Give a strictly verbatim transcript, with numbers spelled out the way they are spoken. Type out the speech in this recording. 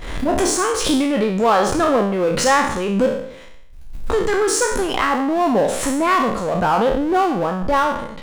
What the science community was, no one knew exactly, but, but there was something abnormal, fanatical about it no one doubted.